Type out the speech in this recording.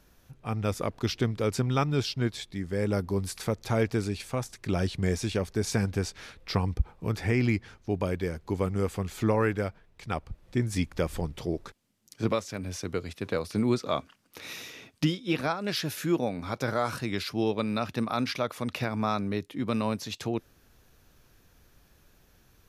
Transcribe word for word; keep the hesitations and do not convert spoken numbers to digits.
Anders abgestimmt als im Landesschnitt. Die Wählergunst verteilte sich fast gleichmäßig auf DeSantis, Trump und Haley, wobei der Gouverneur von Florida knapp den Sieg davontrug. Sebastian Hesse berichtete aus den U S A. Die iranische Führung hatte Rache geschworen nach dem Anschlag von Kerman mit über neunzig Toten.